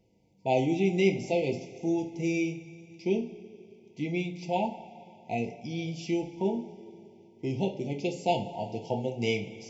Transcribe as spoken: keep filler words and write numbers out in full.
By using names such as Fu Tae-jun, Jimmy Chua, and Yi Xiu-peng, we hope to capture some of the common names.